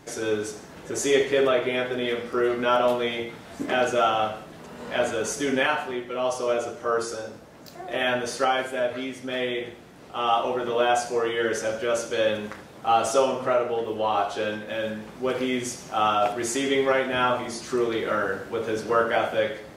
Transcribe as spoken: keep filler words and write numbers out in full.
To see a kid like Anthony improve not only as a, as a student athlete but also as a person. And the strides that he's made uh, over the last four years have just been uh, so incredible to watch. And, and what he's uh, receiving right now, he's truly earned with his work ethic